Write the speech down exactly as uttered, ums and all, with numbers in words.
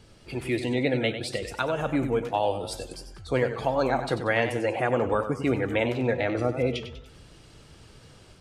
confused and you're going to make mistakes. I want to help you avoid all of those things. So when you're calling out to brands and saying, hey, I want to work with you, and you're managing their Amazon page,